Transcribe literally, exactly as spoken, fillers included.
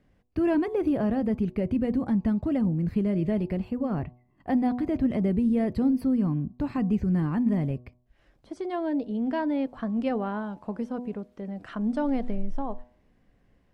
ترى ما الذي أرادت الكاتبة أن تنقله من خلال ذلك الحوار؟ الناقدة الأدبية جون سو يونغ تحدثنا عن ذلك. 최진영은 인간의 관계와 거기서 비롯되는 감정에 대해서